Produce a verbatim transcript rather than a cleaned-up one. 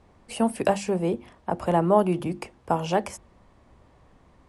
La construction fut achevée, après la mort du duc, par Jacques